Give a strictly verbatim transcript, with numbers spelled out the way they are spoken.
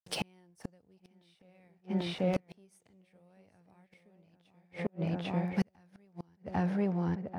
can, so that we can share and share the peace and joy of our true nature, true nature with everyone, with everyone.